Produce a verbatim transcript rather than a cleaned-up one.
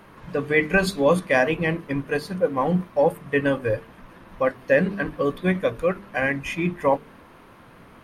The waitress was carrying an impressive amount of dinnerware, but then an earthquake occurred and she dropped.